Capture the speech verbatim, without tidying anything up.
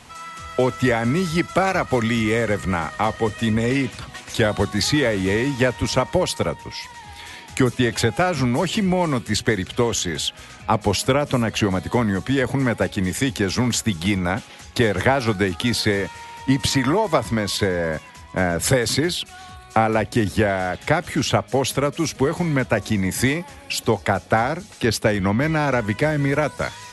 ότι ανοίγει πάρα πολύ η έρευνα από την ΕΙΠ και από τη σι άι έι για τους απόστρατους και ότι εξετάζουν όχι μόνο τις περιπτώσεις αποστράτων αξιωματικών οι οποίοι έχουν μετακινηθεί και ζουν στην Κίνα και εργάζονται εκεί σε υψηλόβαθμες ε, ε, θέσεις, αλλά και για κάποιους απόστρατους που έχουν μετακινηθεί στο Κατάρ και στα Ηνωμένα Αραβικά Εμιράτα.